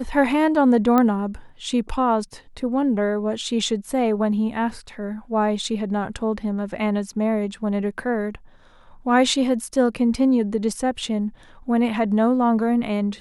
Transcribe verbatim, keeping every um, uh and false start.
With her hand on the doorknob, she paused to wonder what she should say when he asked her why she had not told him of Anna's marriage when it occurred, why she had still continued the deception when it had no longer an end